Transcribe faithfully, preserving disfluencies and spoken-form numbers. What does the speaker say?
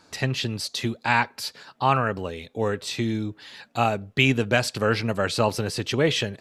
intentions to act honorably or to uh, be the best version of ourselves in a situation.